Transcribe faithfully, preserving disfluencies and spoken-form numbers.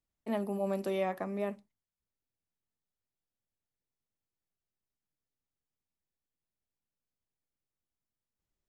en algún momento llega a cambiar.